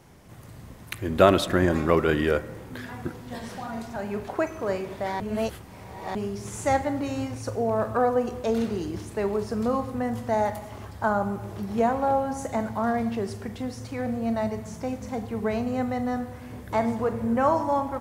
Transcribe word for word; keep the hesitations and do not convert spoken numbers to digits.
And Donna Strand wrote a... Uh, I just want to tell you quickly that in the seventies or early eighties, there was a movement that um, yellows and oranges produced here in the United States had uranium in them and would no longer